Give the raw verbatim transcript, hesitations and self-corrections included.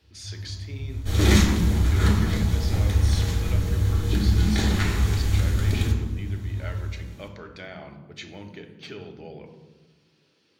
sixteen. This out, split up your purchases. This gyration will either be averaging up or down, but you won't get killed all at